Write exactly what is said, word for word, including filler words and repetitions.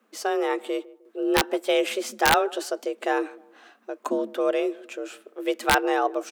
sa nejaký napätejší stav, čo sa týka kultúry, či už výtvarnej alebo